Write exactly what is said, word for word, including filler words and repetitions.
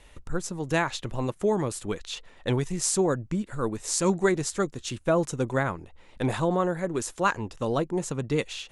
Percival dashed upon the foremost witch, and with his sword beat her with so great a stroke that she fell to the ground, and the helm on her head was flattened to the likeness of a dish.